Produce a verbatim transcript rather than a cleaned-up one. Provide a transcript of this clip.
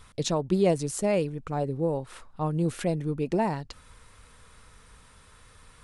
"It shall be as you say," replied the wolf. "Our new friend will be glad."